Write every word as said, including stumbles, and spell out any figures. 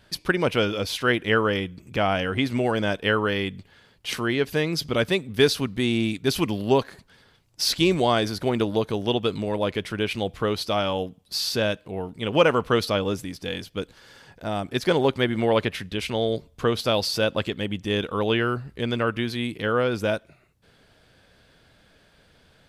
He's pretty much a, a straight air raid guy, or he's more in that air raid tree of things. But I think this would be this would look scheme-wise is going to look a little bit more like a traditional pro style set, or you know whatever pro style is these days. But um, it's going to look maybe more like a traditional pro style set, like it maybe did earlier in the Narduzzi era. Is that?